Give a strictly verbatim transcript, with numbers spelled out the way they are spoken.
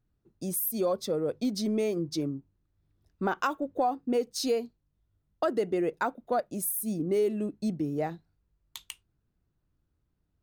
isii ọ chọrọ iji mee njem. Ma akwụkwọ mechie, o debere akwụkwọ isii n'elu ibe ya.